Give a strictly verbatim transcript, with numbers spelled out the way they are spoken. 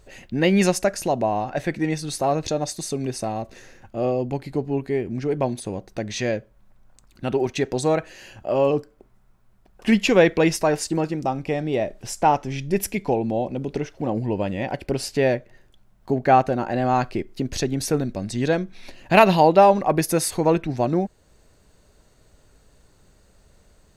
není zas tak slabá, efektivně se dostáváte třeba na sto sedmdesát, uh, boky kopulky můžou i bouncovat, takže na to určitě pozor. Uh, Klíčový playstyle s tímhletím tankem je stát vždycky kolmo, nebo trošku nauhlovaně, ať prostě koukáte na enemáky tím předním silným pancířem. Hrát hull down, abyste schovali tu vanu.